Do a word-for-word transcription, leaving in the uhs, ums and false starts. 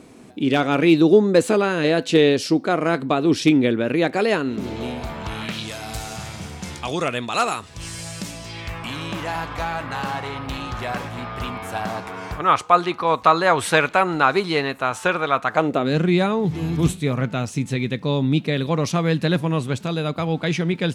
Iragarri dugun bezala, E H Sukarrak badu single berria kalean. Agurraren balada. Iraganaren ilargi printzak. Bueno, aspaldiko talde hau zertan nabilen eta zer dela ta kanta berri hau. Guzti horretaz hitz egiteko Mikel Gorosabel telefonoz bestalde daukagu. Kaixo Mikel.